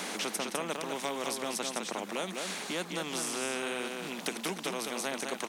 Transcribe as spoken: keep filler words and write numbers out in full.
że centrale próbowały rozwiązać ten problem. Jednym z tych dróg do rozwiązania tego